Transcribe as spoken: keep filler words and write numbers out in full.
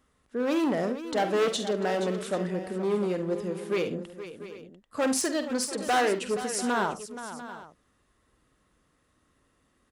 Verena, diverted a moment from her communion with her friend, considered Mister Burrage with a smile.